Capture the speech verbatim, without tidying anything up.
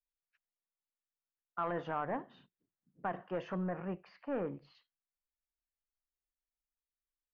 Aleshores, per què som més rics que ells?